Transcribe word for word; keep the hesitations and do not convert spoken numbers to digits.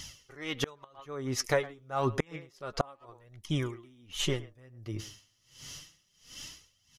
Reĝo malĝojis kaj li malbenis la tagon, en kiu li ŝin vendis.